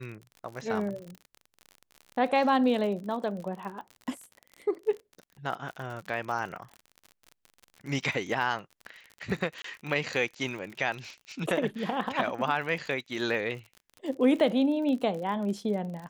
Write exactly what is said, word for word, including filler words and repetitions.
อืมต้องไม่เอซ้อแล้วใกล้บ้านมีอะไรอีกนอกจากหมูกระทะำแล้วเออใกล้บ้านเหรอมีไก่ย่างไม่เคยกินเหมือนกัน ไก่ย่า แถวงบ้านไม่เคยกินเลย อุ๊ยแต่ที่นี่มีไก่ย่างวิเชียรนะ